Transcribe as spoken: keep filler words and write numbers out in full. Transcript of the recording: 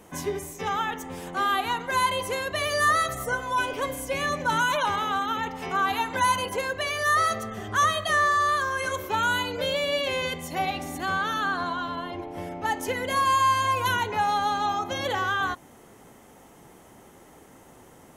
To start, I am ready to be loved. Someone come steal my heart. I am ready to be loved. I know you'll find me. It takes time, but today